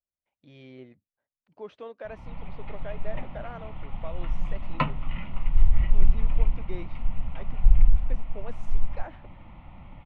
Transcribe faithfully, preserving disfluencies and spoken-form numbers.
E encostou no cara assim, começou a trocar ideia. O cara, ah não, pô, falou sete línguas, inclusive português. Aí tu fica assim, como assim, cara?